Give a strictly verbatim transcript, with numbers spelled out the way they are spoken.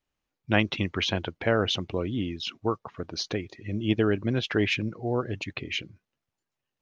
Nineteen percent of Paris employees work for the state in either administration or education.